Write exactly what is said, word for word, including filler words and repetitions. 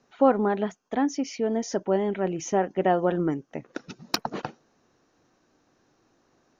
forma, las transiciones se pueden realizar gradualmente.